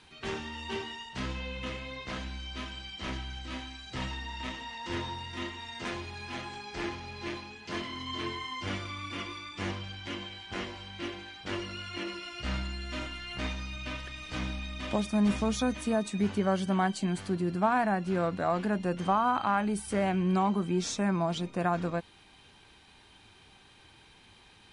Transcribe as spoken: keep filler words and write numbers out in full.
Poštovani slušalci, ja ću biti vaš domaćin u studiju dva, Radio Beograda dva, ali se mnogo više možete radovati